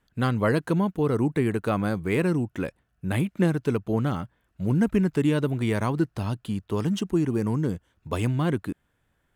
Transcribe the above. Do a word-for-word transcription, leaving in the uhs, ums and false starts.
நான் வழக்கமா போற ரூட்ட எடுக்காம வேற ரூட்ல நைட் நேரத்துல போனா முன்னபின்ன தெரியாதவங்க யாராவது தாக்கி தொலைஞ்சு போயிருவேனோன்னு பயமா இருக்கு.